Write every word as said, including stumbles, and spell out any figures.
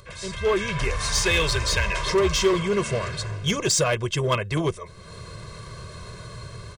Employee gifts, sales incentives, trade show uniforms. You decide what you want to do with them.